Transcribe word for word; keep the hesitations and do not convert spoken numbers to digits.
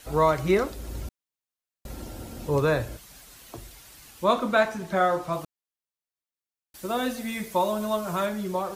right here or there. Welcome back to the Power of Puzzle. For those of you following along at home, you might